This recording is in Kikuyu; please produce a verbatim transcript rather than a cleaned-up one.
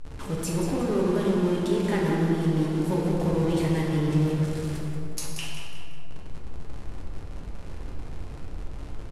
Gũtigũkorwo ũrugarĩ mũingĩ kana mũnini, ũguo gũkorwo wĩigananĩirie.